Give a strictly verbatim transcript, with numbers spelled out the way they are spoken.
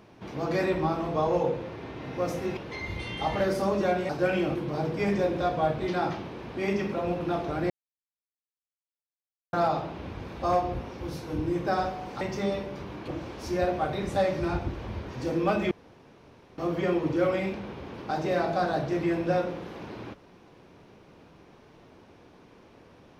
વગેરે મહાનુભાવો ઉપસ્થિત આપણે સૌ જાણીએ આદરણીય ભારતીય જનતા પાર્ટીના પેજ પ્રમુખના પ્રાણે નેતા છે સી આર પાટીલ સાહેબના જન્મદિવસ ભવ્ય ઉજવણી આજે આખા રાજ્યની અંદર